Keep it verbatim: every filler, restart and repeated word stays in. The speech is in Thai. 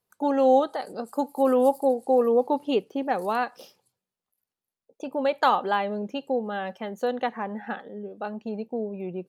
กูรู้ แต่ อ คือกูรู้ว่ากู กูรู้ว่ากูผิดที่แบบว่า ที่กูไม่ตอบ ไลน์ มึง ที่กูมาแคนเซิลกะทันหัน หรือบางทีที่กูอยู่ดี